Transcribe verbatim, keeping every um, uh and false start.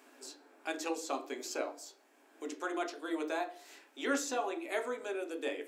until something sells. Would you pretty much agree with that? You're selling every minute of the day.